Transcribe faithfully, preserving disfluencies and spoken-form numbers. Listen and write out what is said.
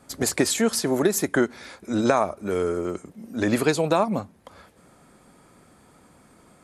Mais ce qui est sûr, si vous voulez, c'est que là, le, les livraisons d'armes,